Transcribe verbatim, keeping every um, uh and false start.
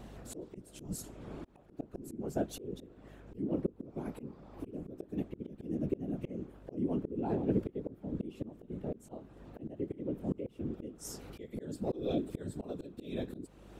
So it's just the consumers are changing. You want to go back and feed up with the connectivity again and again and again, or you want to rely on a repeatable foundation of the data itself, and that repeatable foundation is here. Here's one of the here's one of the data